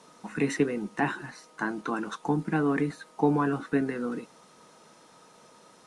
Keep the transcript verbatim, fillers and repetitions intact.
Ofrece ventajas tanto a los compradores como a los vendedores.